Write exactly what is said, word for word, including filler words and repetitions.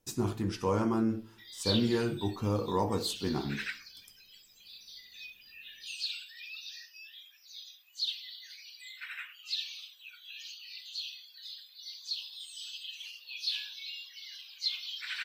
ist nach dem Steuermann Samuel Booker Roberts benannt.